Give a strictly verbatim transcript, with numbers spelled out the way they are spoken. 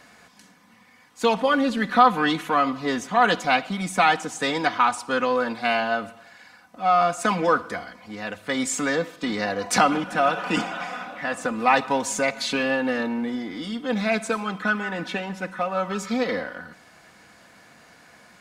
So upon his recovery from his heart attack, he decides to stay in the hospital and have uh, some work done. He had a facelift, he had a tummy tuck, he had some liposuction, and he even had someone come in and change the color of his hair.